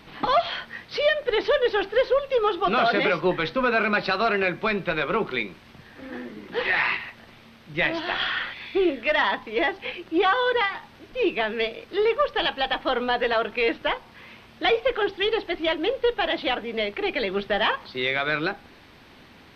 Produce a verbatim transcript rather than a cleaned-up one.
¡Oh! Siempre son esos tres últimos botones. No se preocupe, estuve de remachador en el puente de Brooklyn. Ya, ya está. Gracias. Y ahora, dígame, ¿le gusta la plataforma de la orquesta? La hice construir especialmente para Jardinet. ¿Cree que le gustará? ¿Si llega a verla?